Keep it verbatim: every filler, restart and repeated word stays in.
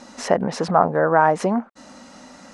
said Missus Munger, rising.